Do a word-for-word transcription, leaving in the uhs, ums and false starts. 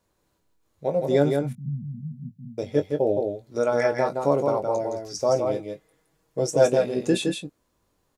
One of the, un the hip hole that I had not thought about while I was designing it was that in addition